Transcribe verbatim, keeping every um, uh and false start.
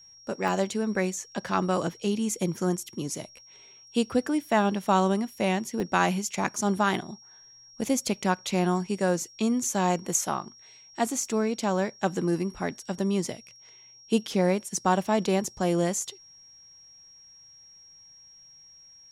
but rather to embrace a combo of eighties-influenced music. He quickly found a following of fans who would buy his tracks on vinyl. With his TikTok channel, he goes inside the song as a storyteller of the moving parts of the music. He curates a Spotify dance playlist,